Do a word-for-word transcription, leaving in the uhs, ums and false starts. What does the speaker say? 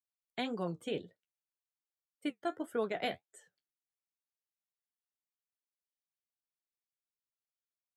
En gång till. Titta på fråga ett.